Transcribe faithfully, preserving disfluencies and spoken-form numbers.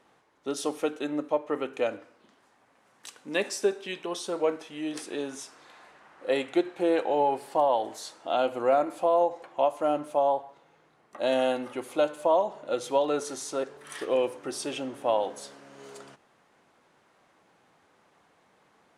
This will fit in the pop rivet gun. Next that you'd also want to use is a good pair of files. I have a round file, half round file, and your flat file, as well as a set of precision files.